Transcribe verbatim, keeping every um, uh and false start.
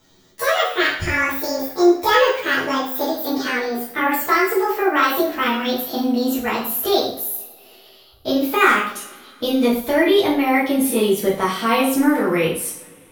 Democrat policies in Democrat-led cities and counties are responsible for rising crime rates in these red states. In fact, in the thirty American cities with the highest murder rates,